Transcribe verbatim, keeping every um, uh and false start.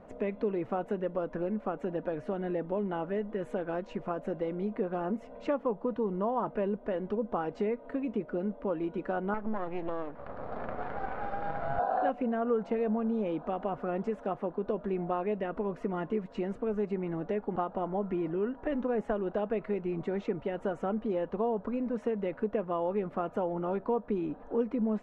spectrului față de bătrâni, față de persoanele bolnave, de săraci și față de migranți și a făcut un nou apel pentru pace, criticând politica înarmărilor. La finalul ceremoniei, Papa Francisc a făcut o plimbare de aproximativ cincisprezece minute cu Papa Mobilul pentru a-i saluta pe credincioși în piața San Pietro, oprindu-se de câteva ori în fața unor copii. Ultimul